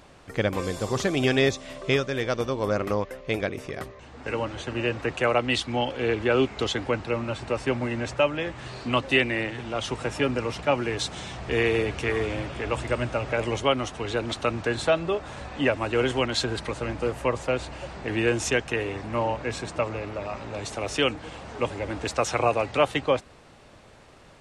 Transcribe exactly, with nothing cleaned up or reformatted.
Que era momento José Miñones é o delegado do Goberno en Galicia. Pero bueno, es evidente que ahora mismo el viaducto se encuentra en una situación muy inestable, no tiene la sujeción de los cables eh, que, que lógicamente al caer los vanos pues ya no están tensando, y a mayores, bueno, ese desplazamiento de fuerzas evidencia que no es estable la, la instalación. Lógicamente está cerrado al tráfico.